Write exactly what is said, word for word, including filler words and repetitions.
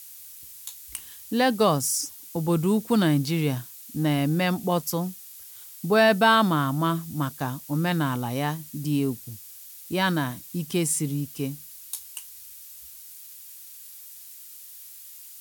Lagos, obodo ukwu Naịjirịa, na-eme mkpọtụ, bụ ebe a ma ama maka omenala ya dị egwu yana ike siri ike.